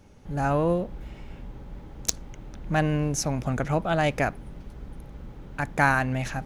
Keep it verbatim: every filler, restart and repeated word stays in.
แล้วมันส่งผลกระทบอะไรกับอาการไหมครับ